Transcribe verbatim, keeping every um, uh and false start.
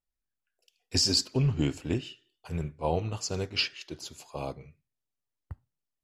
Es ist unhöflich, einen Baum nach seiner Geschichte zu fragen.